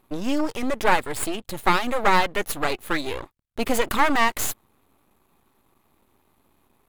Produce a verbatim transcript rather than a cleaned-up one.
you in the driver's seat to find a ride that's right for you. Because at CarMax,